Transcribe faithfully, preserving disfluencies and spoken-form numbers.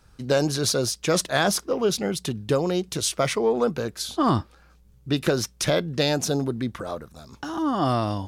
Then it says, just ask the listeners to donate to Special Olympics huh. because Ted Danson would be proud of them. Oh.